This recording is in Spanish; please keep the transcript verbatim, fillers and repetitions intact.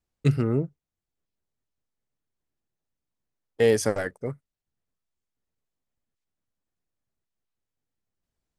Ujú, exacto.